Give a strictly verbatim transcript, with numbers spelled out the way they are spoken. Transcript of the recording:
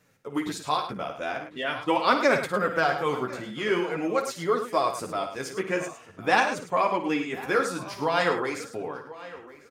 We just talked about that. Yeah. So I'm going to turn it back over to you. And what's your thoughts about this? Because that is probably, if there's a dry erase board